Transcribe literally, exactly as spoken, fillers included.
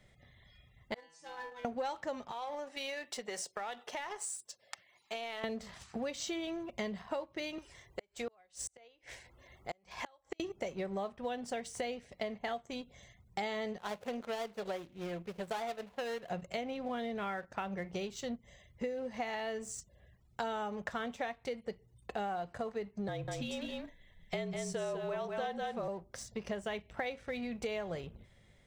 And so I want to welcome all of you to this broadcast and wishing and hoping that you are safe and healthy, that your loved ones are safe and healthy. And I congratulate you because I haven't heard of anyone in our congregation who has um, contracted the uh, covid nineteen. And, and so, so well, well done, done, folks, because I pray for you daily.